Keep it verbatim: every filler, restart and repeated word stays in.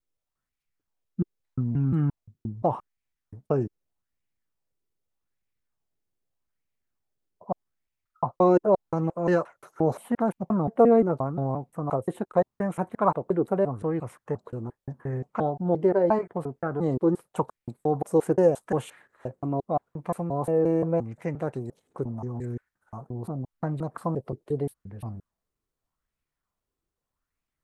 うん。あ、はい。あ、あ、あの、いや、そう、しかし、あの、イタリアが、あの、その、接種回転先から取る、それらのそういうのステップなので、えー、もう、もう、で、ライポスであるに、直に応募させて、ステップして、あの、あその、生命にケンタッキー来るのよういう、あの、その感じのクソネットってですね。